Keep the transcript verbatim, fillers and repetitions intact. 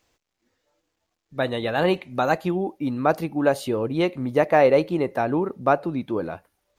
Baina jadanik badakigu immatrikulazio horiek milaka eraikin eta lur batu dituela.